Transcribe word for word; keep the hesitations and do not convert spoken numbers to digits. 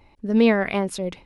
The mirror answered,